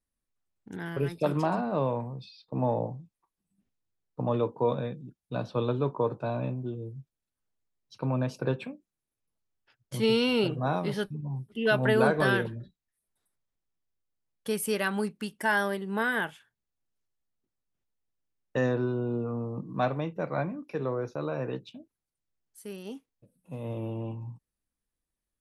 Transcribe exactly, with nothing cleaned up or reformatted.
¿Pero Ah, es ya, ya, ya. calmada o es como, como lo, co- eh, las olas lo cortan en el- es como un estrecho? Entonces, Sí, calmado, es eso te como, iba a como un lago, preguntar, digamos. que si era muy picado el mar. El mar Mediterráneo, que lo ves a la derecha, Sí. eh,